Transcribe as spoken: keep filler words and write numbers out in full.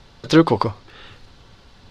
Vad heter du, Koko?